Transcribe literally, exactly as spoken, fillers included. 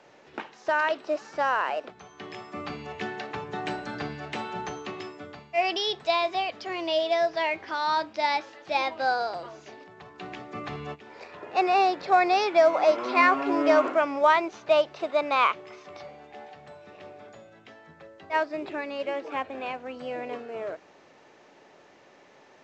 side to side. Dirty desert tornadoes are called dust devils. In a tornado, a cow can go from one state to the next. A thousand tornadoes happen every year in America.